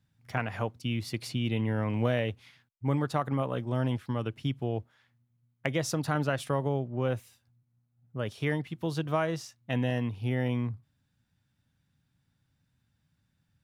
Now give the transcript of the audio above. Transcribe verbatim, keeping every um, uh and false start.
kind of helped you succeed in your own way. When we're talking about like learning from other people, I guess sometimes I struggle with like hearing people's advice and then hearing